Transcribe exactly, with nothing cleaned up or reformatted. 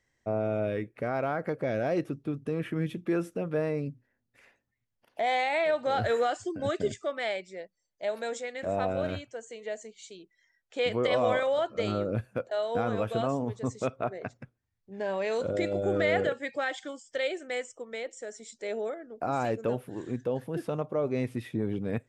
Ai, caraca, cara. Aí, tu, tu tem uns filmes de peso também, hein? É, eu, go eu gosto muito de comédia. É o meu gênero Ah, favorito, assim, de assistir. Porque vou, terror eu ó, odeio. ah, ah, Então, não eu gosta gosto não? muito de assistir comédia. Não, eu fico com medo. Eu fico, acho que uns três meses com medo se eu assistir terror. Não Ah, consigo, então, não. fu- então funciona pra alguém esses filmes, né?